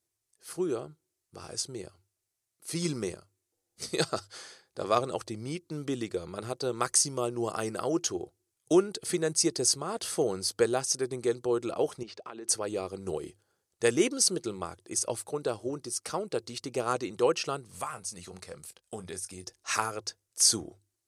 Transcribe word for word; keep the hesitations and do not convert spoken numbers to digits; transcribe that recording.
Früher war es mehr. Viel mehr. Ja, da waren auch die Mieten billiger. Man hatte maximal nur ein Auto. Und finanzierte Smartphones belastete den Geldbeutel auch nicht alle zwei Jahre neu. Der Lebensmittelmarkt ist aufgrund der hohen Discounterdichte gerade in Deutschland wahnsinnig umkämpft. Und es geht hart zu.